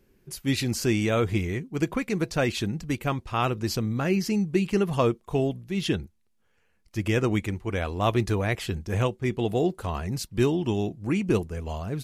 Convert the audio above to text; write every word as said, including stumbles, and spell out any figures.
It's Vision C E O here with a quick invitation to become part of this amazing beacon of hope called Vision. Together we can put our love into action to help people of all kinds build or rebuild their lives